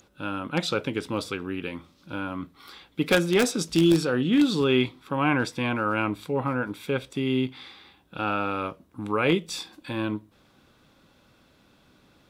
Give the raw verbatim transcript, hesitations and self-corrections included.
Um, actually, I think it's mostly reading. Um, because the S S Ds are usually, from what I understand, are around four hundred fifty uh, write and